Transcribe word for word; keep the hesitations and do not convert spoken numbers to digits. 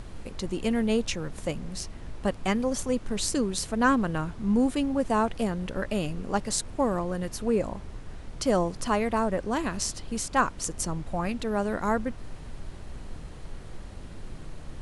to the inner nature of things, but endlessly pursues phenomena, moving without end or aim, like a squirrel in its wheel, till, tired out at last, he stops at some point or other arbit